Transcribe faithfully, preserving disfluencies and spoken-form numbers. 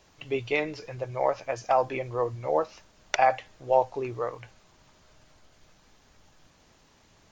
It begins in the north as Albion Road North at Walkley Road.